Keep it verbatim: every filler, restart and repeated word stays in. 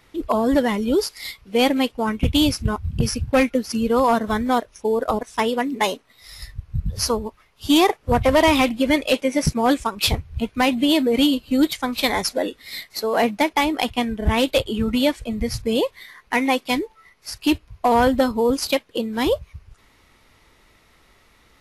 all the values where my quantity is not is equal to zero or one or four or five and nine. So here whatever I had given, it is a small function. It might be a very huge function as well. So at that time I can write a U D F in this way, and I can skip all the whole step in my